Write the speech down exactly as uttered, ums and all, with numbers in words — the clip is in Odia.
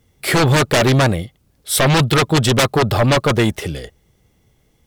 ବିକ୍ଷୋଭକାରୀମାନେ ସମୁଦ୍ରକୁ ଯିବାକୁ ଧମକ ଦେଇଥିଲେ ।